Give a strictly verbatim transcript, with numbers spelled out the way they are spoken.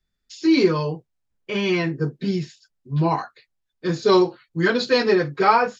seal and the beast mark. And so we understand that if God